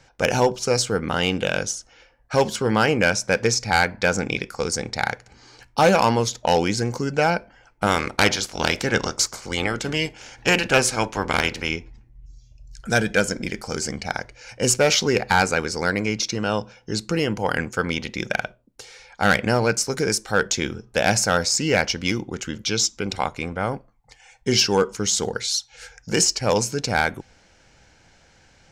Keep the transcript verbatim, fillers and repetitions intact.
but helps us remind us, helps remind us that this tag doesn't need a closing tag. I almost always include that. Um, I just like it. It looks cleaner to me, and it does help remind me that it doesn't need a closing tag. Especially as I was learning H T M L, it was pretty important for me to do that. All right, now let's look at this part two. The S R C attribute, which we've just been talking about, is short for source. This tells the tag